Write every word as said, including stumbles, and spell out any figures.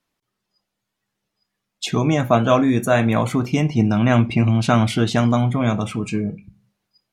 球面反照率在描述天体能量平衡上是相当重要的数值。